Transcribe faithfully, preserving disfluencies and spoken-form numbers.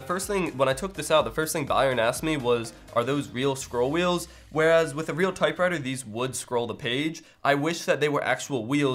First thing, when I took this out, the first thing Byron asked me was, are those real scroll wheels? Whereas with a real typewriter, these would scroll the page. I wish that they were actual wheels